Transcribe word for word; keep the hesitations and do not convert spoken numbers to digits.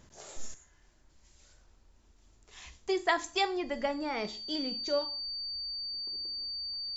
ты совсем не догоняешь или че